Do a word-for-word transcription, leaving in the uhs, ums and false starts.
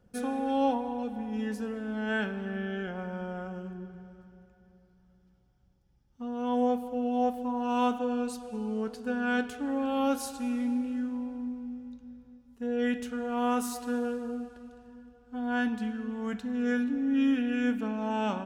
of Israel. Our forefathers put their trust in you. They trusted, and you delivered.